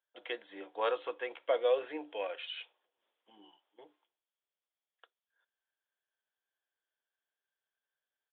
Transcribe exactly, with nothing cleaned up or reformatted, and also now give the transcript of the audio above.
Quer dizer, agora só tem que pagar os impostos. Uhum.